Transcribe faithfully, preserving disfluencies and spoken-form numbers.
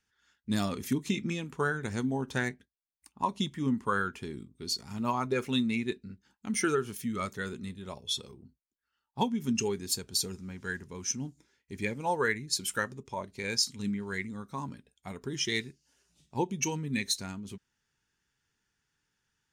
Now, if you'll keep me in prayer to have more tact, I'll keep you in prayer too, because I know I definitely need it, and I'm sure there's a few out there that need it also. I hope you've enjoyed this episode of the Mayberry Devotional. If you haven't already, subscribe to the podcast and leave me a rating or a comment. I'd appreciate it. I hope you join me next time as